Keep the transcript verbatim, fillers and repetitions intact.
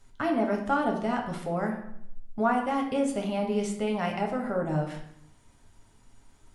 I never thought of that before. Why, that is the handiest thing I ever heard of.